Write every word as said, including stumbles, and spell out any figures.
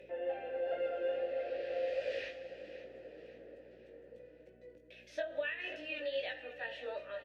So why do you need a professional on